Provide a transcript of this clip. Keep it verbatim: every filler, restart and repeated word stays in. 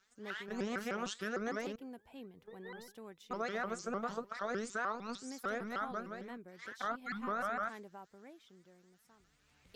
Making I'm taking the payment when the restored shoe Miss McCauley remembered that she had had some kind of operation during the summer.